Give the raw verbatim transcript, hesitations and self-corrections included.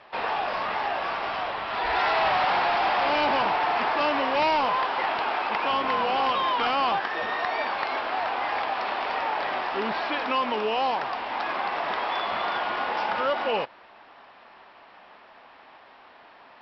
It's on the wall. It's on the wall. It fell. It was sitting on the wall. Triple.